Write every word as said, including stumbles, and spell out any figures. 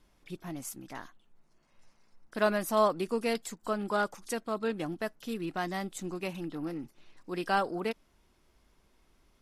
비판했습니다. 그러면서 미국의 주권과 국제법을 명백히 위반한 중국의 행동은 우리가 오래